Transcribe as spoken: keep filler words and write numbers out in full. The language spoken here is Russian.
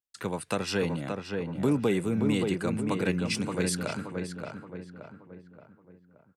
вторжения, был боевым медиком в пограничных войсках.